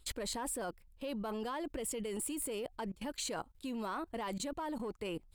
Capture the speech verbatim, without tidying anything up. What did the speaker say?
प्रशासक हे बंगाल प्रेसिडेन्सीचे अध्यक्ष किंवा राज्यपाल होते.